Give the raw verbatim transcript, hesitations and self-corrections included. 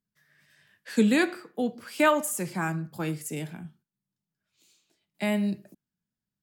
geluk op geld te gaan projecteren. En